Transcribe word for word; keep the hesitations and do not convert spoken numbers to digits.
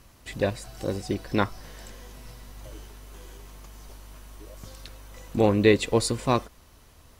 Și de asta zic, na. Bun, deci o să fac